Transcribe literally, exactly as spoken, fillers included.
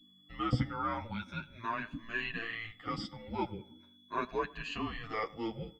messing around with it, and I've made a custom level. I'd like to show you that level.